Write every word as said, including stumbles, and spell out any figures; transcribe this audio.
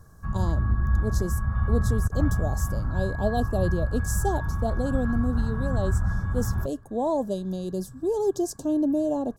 um, which is which was interesting. I, I like that idea, except that later in the movie you realize this fake wall they made is really just kind of made out of